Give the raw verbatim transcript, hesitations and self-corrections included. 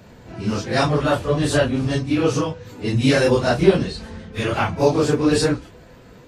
Y nos creamos las promesas de un mentiroso en día de votaciones. Pero tampoco se puede ser